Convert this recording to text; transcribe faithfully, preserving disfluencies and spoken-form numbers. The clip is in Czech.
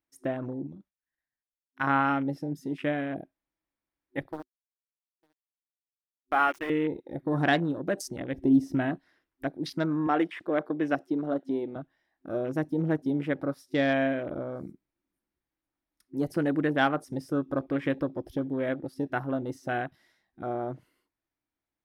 systémům. A myslím si, že jako fázi jako hraní obecně, ve který jsme, tak už jsme maličko jakoby za tímhletím, za tímhletím, že prostě něco nebude dávat smysl, protože to potřebuje prostě tahle mise.